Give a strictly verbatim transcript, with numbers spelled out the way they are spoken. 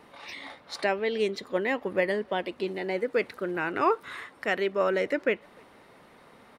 Stove వెలిగించుకొని ఒక వెడల్పాటి గిన్నె అనేది పెట్టుకున్నాను. కర్రీ బౌల్ అయితే పెట్